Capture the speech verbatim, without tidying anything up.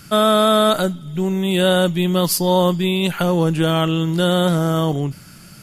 الدنيا بمصابيح وجعلناها رجوما